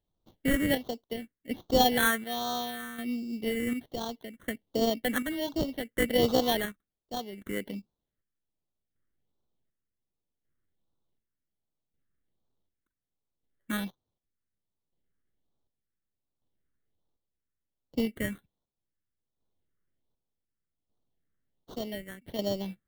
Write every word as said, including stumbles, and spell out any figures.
फिर भी कर सकते हैं। इसके अलावा क्या कर सकते हैं अपन अपन वो खोल सकते हैं ट्रेजर वाला, क्या बोलती है तुम? हाँ ठीक है, चलेगा चलेगा।